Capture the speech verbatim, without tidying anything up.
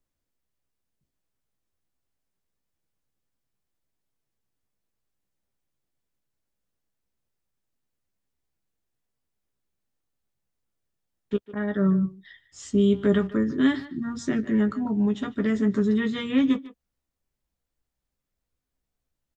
Claro, sí, pero pues, eh, no sé, tenían como mucha pereza. Entonces yo llegué, yo